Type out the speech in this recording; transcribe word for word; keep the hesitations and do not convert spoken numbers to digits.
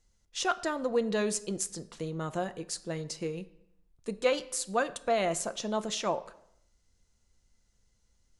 "Shut down the windows instantly, mother," explained he. "The gates won't bear such another shock."